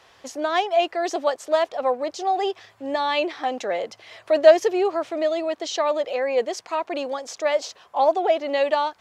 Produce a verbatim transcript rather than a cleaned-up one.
It's nine acres of what's left of originally nine hundred. For those of you who are familiar with the Charlotte area, this property once stretched all the way to Noda